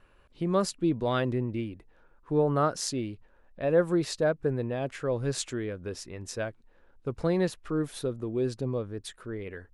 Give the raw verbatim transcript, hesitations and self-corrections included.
He must be blind indeed, who will not see, at every step in the natural history of this insect, the plainest proofs of the wisdom of its creator.